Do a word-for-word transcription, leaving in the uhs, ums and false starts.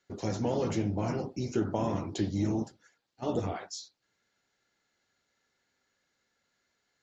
the plasmalogen vinyl ether bond to yield aldehydes.